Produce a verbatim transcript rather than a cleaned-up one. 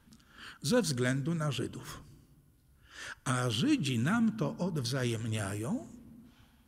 ze względu na Żydów. A Żydzi nam to odwzajemniają